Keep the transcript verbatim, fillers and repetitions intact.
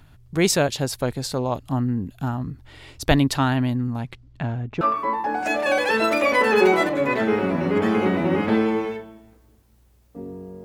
Research has focused a lot on um, spending time in like uh,